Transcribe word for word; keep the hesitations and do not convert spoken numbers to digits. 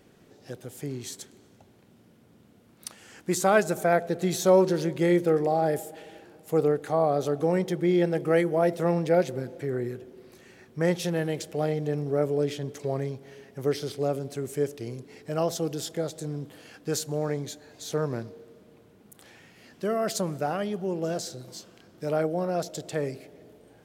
at the feast. Besides the fact that these soldiers who gave their life for their cause are going to be in the great white throne judgment period, mentioned and explained in Revelation twenty and verses eleven through fifteen, and also discussed in this morning's sermon. There are some valuable lessons that I want us to take